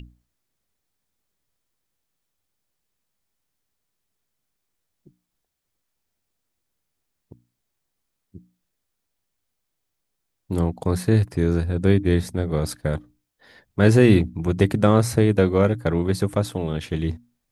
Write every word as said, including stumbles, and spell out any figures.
Não, com certeza. É doideira esse negócio, cara. Mas aí, vou ter que dar uma saída agora, cara. Vou ver se eu faço um lanche ali.